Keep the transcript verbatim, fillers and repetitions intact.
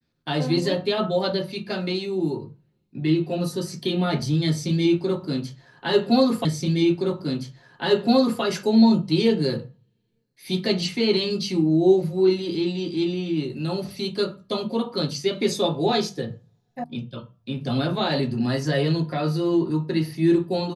Às vezes Uhum. até a borda fica meio, meio como se fosse queimadinha, assim, meio crocante. Aí quando faz assim, meio crocante. Aí quando faz com manteiga, fica diferente. O ovo, ele, ele, ele não fica tão crocante. Se a pessoa gosta, então, então é válido. Mas aí, no caso, eu prefiro quando